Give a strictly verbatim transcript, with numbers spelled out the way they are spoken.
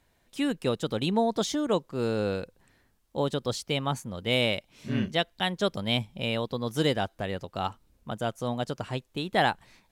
急遽ちょっとリモート収録をちょっとしてますので、うん、若干ちょっとね、えー、音のズレだったりだとか、まあ、雑音がちょっと入っていたら